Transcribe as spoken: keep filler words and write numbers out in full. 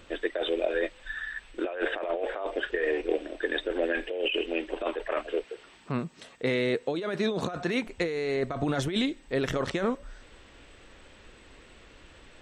en este caso la de la del Zaragoza, pues que, bueno, que en estos momentos es muy importante para nosotros. Mm. Eh, hoy ha metido un hat-trick eh, Papunashvili, el georgiano.